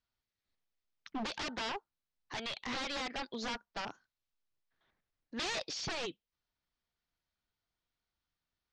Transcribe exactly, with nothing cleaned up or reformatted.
Bir ada, hani her yerden uzakta ve şey